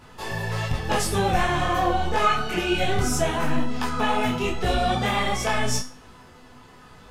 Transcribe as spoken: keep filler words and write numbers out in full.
Pastoral da Criança, para que todas as